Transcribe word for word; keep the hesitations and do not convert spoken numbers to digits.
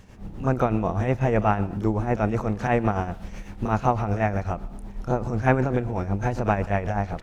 มันก่อนหมอให้พยาบาลดูให้ตอนที่คนไข้มามาเข้าครั้งแรกเลยครับก็คนไข้ไม่ต้องเป็นห่วงทำให้สบายใจได้ครับ